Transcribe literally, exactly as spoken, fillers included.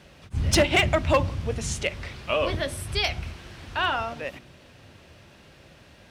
To hit or poke with a stick. Oh. With a stick? Oh.